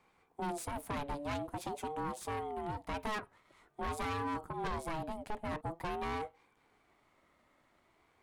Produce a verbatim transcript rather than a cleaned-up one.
mình sẽ phải đẩy nhanh quá trình chuyển đổi sang năng lượng tái tạo. Ngoài ra, e u cũng nổi dậy định kết nạp Ukraine.